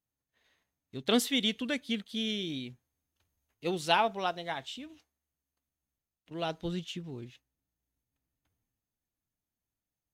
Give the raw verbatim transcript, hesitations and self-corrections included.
eu transferi tudo aquilo que eu usava pro lado negativo pro lado positivo hoje.